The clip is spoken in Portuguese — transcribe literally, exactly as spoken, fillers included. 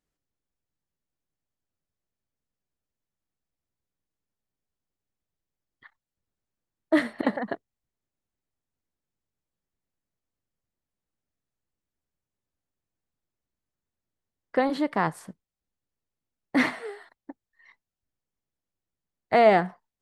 Cães de caça. É.